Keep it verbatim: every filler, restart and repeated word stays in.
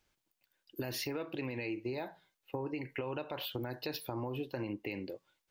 La seva primera idea fou d'incloure personatges famosos de Nintendo.